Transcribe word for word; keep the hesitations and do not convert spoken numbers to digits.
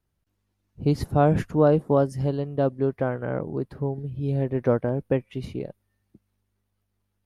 His first wife was Helen W. Turner, with whom he had a daughter, Patricia.